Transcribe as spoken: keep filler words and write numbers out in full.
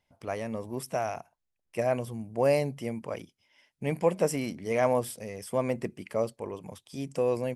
Playa, nos gusta quedarnos un buen tiempo ahí. No importa si llegamos, eh, sumamente picados por los mosquitos, no